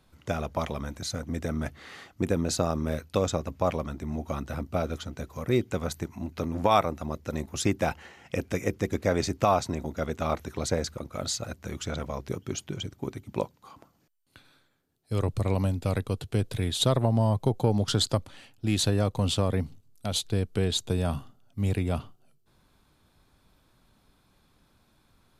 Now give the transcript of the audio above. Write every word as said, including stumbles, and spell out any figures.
täällä parlamentissa, että miten me, miten me saamme toisaalta parlamentin mukaan tähän päätöksentekoon riittävästi, mutta vaarantamatta niin kuin sitä, että etteikö kävisi taas niin kuin kävi tämä artikla seitsemän kanssa, että yksi jäsenvaltio pystyy sitten kuitenkin blokkaamaan. Europarlamentaarikot Petri Sarvamaa kokoomuksesta, Liisa Jaakonsaari S D P:stä ja Mirja